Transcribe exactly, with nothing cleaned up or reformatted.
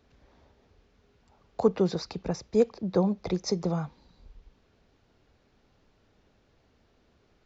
кутузовский проспект дом тридцать два